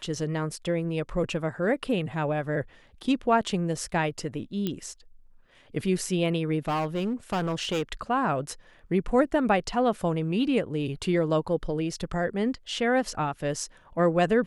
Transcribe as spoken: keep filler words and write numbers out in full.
is announced during the approach of a hurricane, however, keep watching the sky to the east. If you see any revolving, funnel-shaped clouds, report them by telephone immediately to your local police department, sheriff's office, or weather